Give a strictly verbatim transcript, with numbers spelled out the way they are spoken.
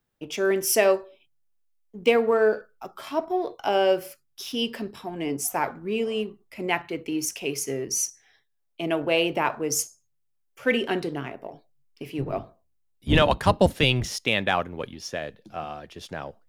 nature. And so there were a couple of key components that really connected these cases in a way that was pretty undeniable, if you will. You know, a couple things stand out in what you said uh, just now.